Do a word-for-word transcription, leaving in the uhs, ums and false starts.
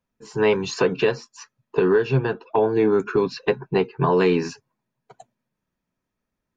Its name suggests the regiment only recruits ethnic Malays.